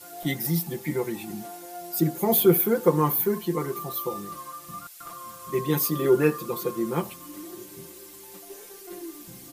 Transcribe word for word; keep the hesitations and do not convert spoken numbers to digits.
qui existe depuis l'origine. S'il prend ce feu comme un feu qui va le transformer, eh bien, s'il est honnête dans sa démarche,